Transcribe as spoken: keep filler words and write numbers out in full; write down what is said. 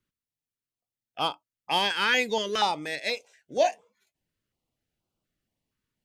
I I, I ain't gonna lie, man. Ain't what